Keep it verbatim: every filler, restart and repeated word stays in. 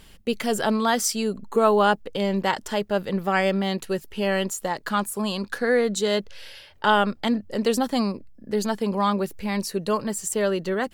Because unless you grow up in that type of environment with parents that constantly encourage it, um, and, and there's nothing there's nothing wrong with parents who don't necessarily direct